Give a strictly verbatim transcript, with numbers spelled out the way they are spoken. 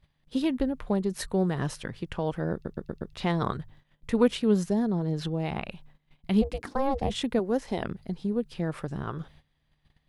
He had been appointed schoolmaster, he told her, town, to which he was then on his way, and he declared they should go with him, and he would care for them.